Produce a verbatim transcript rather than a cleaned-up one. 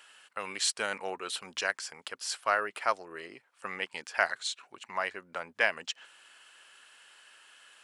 Only stern orders from Jackson kept his fiery cavalry from making attacks which might have done damage.